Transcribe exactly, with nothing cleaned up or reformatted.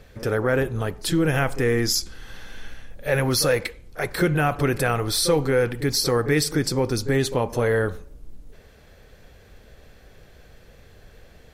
I read it in like two and a half days, and it was like I could not put it down. It was so good, good story. Basically, it's about this baseball player